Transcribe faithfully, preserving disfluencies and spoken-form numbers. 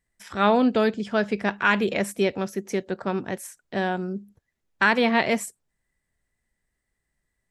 Frauen deutlich häufiger A D S diagnostiziert bekommen als ähm, A D H S.